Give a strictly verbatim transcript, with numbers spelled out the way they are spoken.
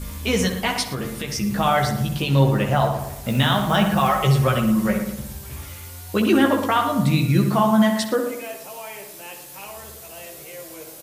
is an expert at fixing cars, and he came over to help, and now my car is running great. When you have a problem, do you call an expert?